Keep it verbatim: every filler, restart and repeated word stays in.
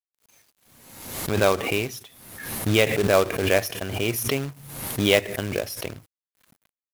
without haste, yet without arrest and hasting, yet unresting.